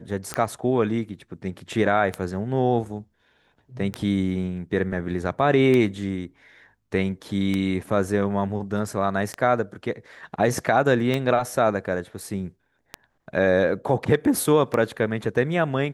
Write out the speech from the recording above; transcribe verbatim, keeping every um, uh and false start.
já descascou ali, que tipo, tem que tirar e fazer um novo, tem que impermeabilizar a parede, tem que fazer uma mudança lá na escada, porque a escada ali é engraçada, cara. Tipo assim, é, qualquer pessoa praticamente, até minha mãe,